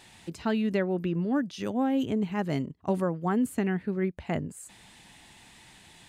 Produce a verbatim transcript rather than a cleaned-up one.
I tell you, there will be more joy in heaven over one sinner who repents